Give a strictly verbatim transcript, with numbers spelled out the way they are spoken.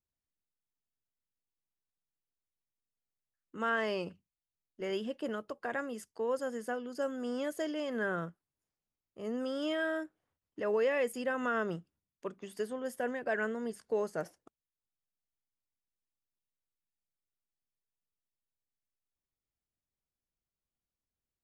Mae, le dije que no tocara mis cosas, esa blusa es mía, Selena. Es mía. Le voy a decir a mami, porque usted solo estarme agarrando mis cosas.